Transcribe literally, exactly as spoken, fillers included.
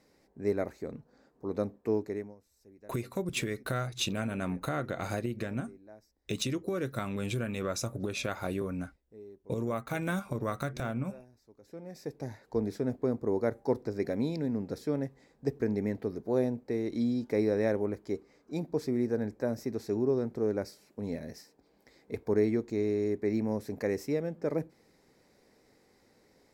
de la región. Por lo tanto, queremos evitar kwikobu chibeka kinana na mukaaga ahari Ghana ekiri kworeka ngu enjura nebasa kugwesha hayona olwakana olwakataano ocasiones estas condiciones pueden provocar cortes de camino, inundaciones, desprendimientos de puentes y caída de árboles que imposibilitan el tránsito seguro dentro de las unidades. Es por ello que pedimos encarecidamente